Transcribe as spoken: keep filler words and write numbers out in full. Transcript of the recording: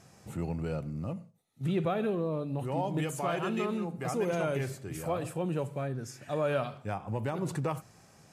führen werden, ne? Wir beide oder noch ja, die, mit wir zwei beide anderen? Nehmen, wir Achso, haben ja, noch Gäste. Ich, ich ja. freue freu mich auf beides. Aber ja. Ja, aber wir haben uns gedacht,